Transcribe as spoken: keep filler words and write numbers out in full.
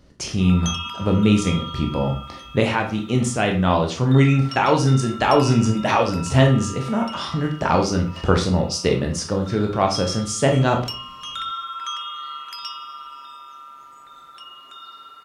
team of amazing people. They have the inside knowledge from reading thousands and thousands and thousands, tens, if not one hundred thousand personal statements, going through the process and setting up